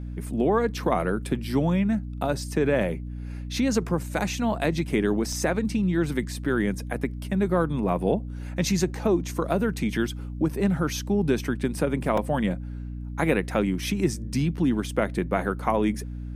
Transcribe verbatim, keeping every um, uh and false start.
Laura Trotter to join us today. She is a professional educator with seventeen years of experience at the kindergarten level, and she's a coach for other teachers within her school district in Southern California. I got to tell you, she is deeply respected by her colleagues